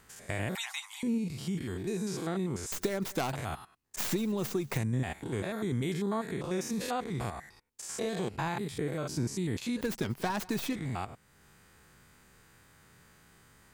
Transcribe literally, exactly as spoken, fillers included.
Everything here is run with Stamps dot com. Seamlessly connect with every major marketplace and shopping cart. It'll package pickups and see your cheapest and fastest shipping up.